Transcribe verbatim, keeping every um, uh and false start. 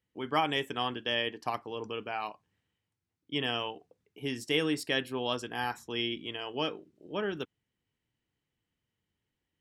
we brought Nathan on today to talk a little bit about, you know, his daily schedule as an athlete. You know, what what are the